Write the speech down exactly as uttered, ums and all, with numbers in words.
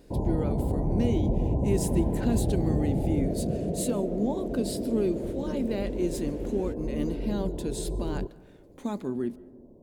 Bureau for me is the customer reviews. So walk us through why that is important and how to spot proper reviews.